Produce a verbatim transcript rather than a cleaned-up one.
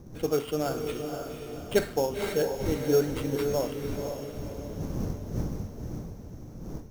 questo personaggio, che fosse di origine storica.